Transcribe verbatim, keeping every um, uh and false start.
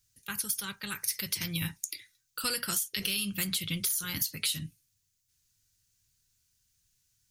Battlestar Galactica tenure, Colicos again ventured into science fiction.